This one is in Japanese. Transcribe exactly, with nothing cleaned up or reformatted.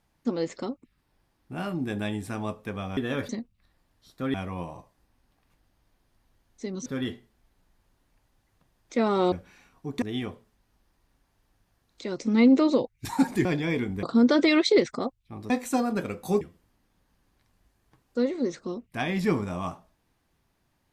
様ですか？なんで何様ってばかりだよ。じゃ一人やろすいません。う。一人。じゃあ、お客でいいよ。じゃあ、隣にどうぞ。なんでに入るんだよ。カウンターでよろしいですか？ちゃんとお客さんなんだからこう。大丈夫ですか？大丈夫だわ。